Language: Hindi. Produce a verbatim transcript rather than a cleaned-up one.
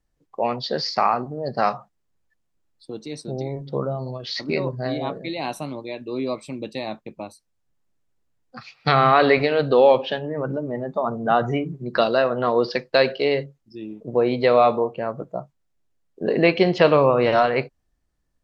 कौन से साल में था? सोचिए सोचिए। वो थोड़ा अभी मुश्किल तो है। ये आपके लिए आसान हो गया, दो ही ऑप्शन बचे हैं आपके पास। हाँ, लेकिन वो दो ऑप्शन भी मतलब मैंने तो अंदाज ही निकाला है, वरना हो सकता है कि जी। वही जवाब हो, क्या पता। ले, लेकिन चलो यार, एक